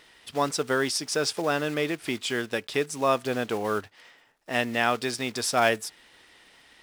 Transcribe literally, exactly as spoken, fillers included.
Once a very successful animated feature that kids loved and adored, and now Disney decides